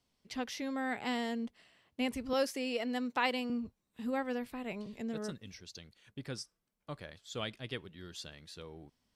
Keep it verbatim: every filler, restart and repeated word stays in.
Chuck Schumer and Nancy Pelosi and them fighting whoever they're fighting in the. That's re- an interesting because okay, so I, I get what you were saying. So